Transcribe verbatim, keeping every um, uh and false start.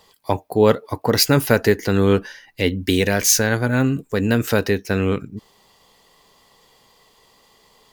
akkor, akkor ezt nem feltétlenül egy bérelt szerveren, vagy nem feltétlenül